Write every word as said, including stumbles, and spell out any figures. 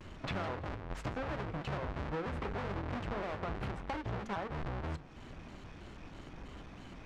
Control. Stability control will stability control functions function type.